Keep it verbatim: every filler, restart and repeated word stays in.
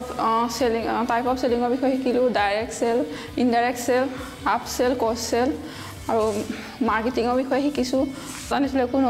selling type of selling विषय शिकिलो direct cell indirect cell up cell कस्ट cell और marketing विषय शिकिसु जानिसले को